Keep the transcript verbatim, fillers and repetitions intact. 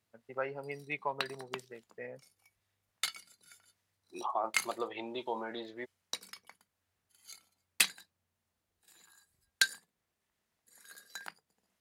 कि भाई हम हिंदी कॉमेडी मूवीज देखते हैं। हाँ मतलब हिंदी कॉमेडीज भी